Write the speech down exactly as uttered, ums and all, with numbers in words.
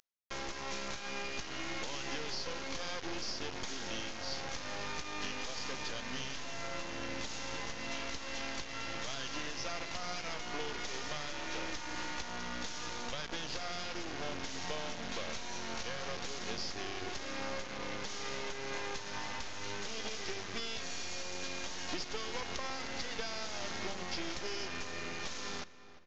onde eu só quero ser feliz, encosta-te a mim. Vai desarmar a flor que mata, vai beijar o homem bomba, quero adormecer. Tudo que vi, estou a partilhar contigo.